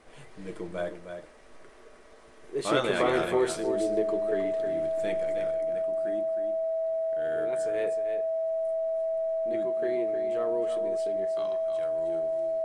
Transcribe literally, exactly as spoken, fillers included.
Nickelback. Nickelback. They should combine forces and be Nickel Creed. You would think I got it. Nickel Creed? Or that's a hit. Nickel Creed and Ja Rule should be the singer. Oh, Ja Rule.